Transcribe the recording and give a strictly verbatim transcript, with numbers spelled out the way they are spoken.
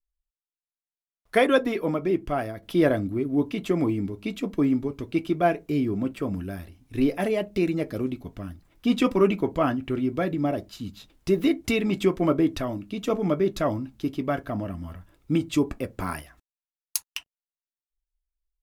Ka idwa dhi Homa Bay Paya kia Rangwe, wuok kichomo Imbo. Kichopo Imbo to kik ibar e yo mochomo Lari. Rie aria tir nyaka Rodi Kopany. Kichopo Rodi Kopany to rie badi mar achich. Tidhi tir michopo Homa Bay Town. Kichopo Homa Bay Town kik ibar kamoro amora. Michop e Paya.